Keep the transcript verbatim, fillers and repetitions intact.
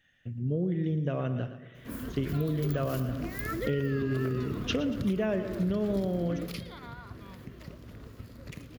Muy linda banda. Sí, muy linda banda. El... Yo, mirá, no...